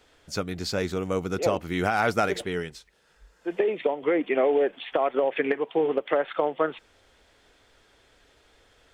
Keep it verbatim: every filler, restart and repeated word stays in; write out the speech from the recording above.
something to say sort of over the yeah. top of you. How's that experience? The day's gone great. You know, it started off in Liverpool with a press conference.